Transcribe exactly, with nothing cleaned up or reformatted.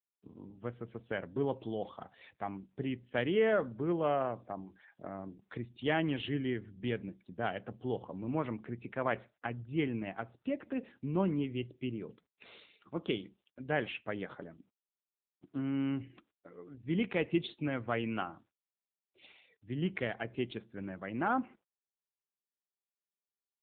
в СССР было плохо. Там при царе было, там, э, крестьяне жили в бедности. Да, это плохо. Мы можем критиковать отдельные аспекты, но не весь период. Окей, дальше поехали. Великая Отечественная война. Великая Отечественная война